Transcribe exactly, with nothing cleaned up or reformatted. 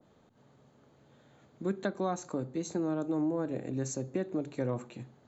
будь так ласково песня на родном море лесопед маркировки